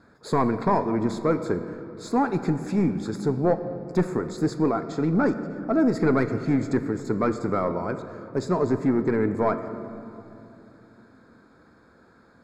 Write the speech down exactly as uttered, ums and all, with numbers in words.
Simon Clark, that we just spoke to, slightly confused as to what difference this will actually make. I don't think it's going to make a huge difference to most of our lives. It's not as if you were going to invite